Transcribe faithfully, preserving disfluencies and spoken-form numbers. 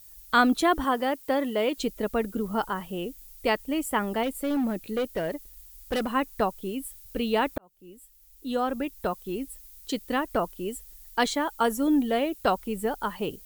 आमच्या भागात तर लय चित्रपटगृह आहे त्यातले सांगायचे म्हटले तर प्रभात टॉकीज, प्रिया टॉकीज, ईऑरबिट टॉकीज, चित्रा टॉकीज अशा अजून लय टॉकीज आहे